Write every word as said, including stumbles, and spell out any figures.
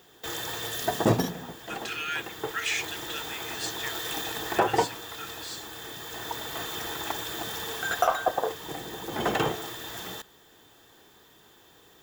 The tide rushed into the estuary, menacing us.